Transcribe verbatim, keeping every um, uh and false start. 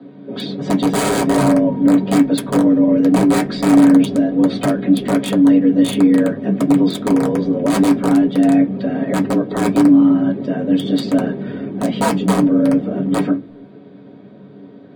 such as the North Campus Corridor, the new rec centers that will start construction later this year at the middle schools, the Lobby Project, uh, airport parking lot. Uh, there's just a, a huge number of, of different